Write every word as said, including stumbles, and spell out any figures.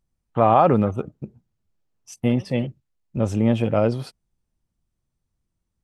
Claro, nas, sim, sim. Nas linhas gerais, você-